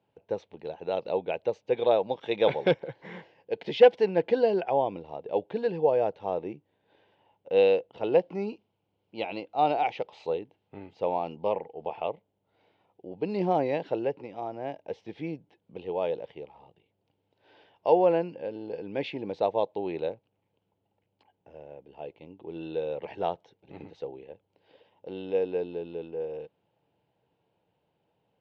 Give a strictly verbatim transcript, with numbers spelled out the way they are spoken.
تسبق الاحداث او قاعد تقرا مخي قبل. اكتشفت ان كل العوامل هذه او كل الهوايات هذه أه خلتني يعني انا اعشق الصيد سواء بر وبحر، وبالنهايه خلتني انا استفيد بالهوايه الاخيره هذه. اولا المشي لمسافات طويله أه بالهايكنج والرحلات اللي انت تسويها،